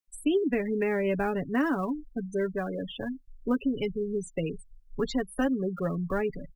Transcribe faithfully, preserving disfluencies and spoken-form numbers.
"Seem very merry about it now," observed Alyosha, looking into his face, which had suddenly grown brighter.